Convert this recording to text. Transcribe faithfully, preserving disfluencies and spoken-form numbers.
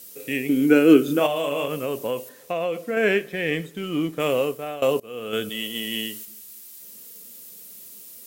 King, there's none above, our great James Duke of Albany.